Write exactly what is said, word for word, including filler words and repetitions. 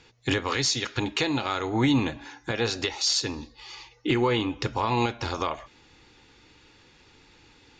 lebɣi-s yeqqen kan ɣer win ara s-d-iḥessen i wayen tebɣa ad tehder.